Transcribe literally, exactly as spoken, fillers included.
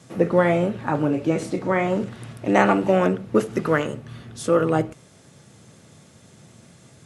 the grain. I went against the grain, and now I'm going with the grain, sort of like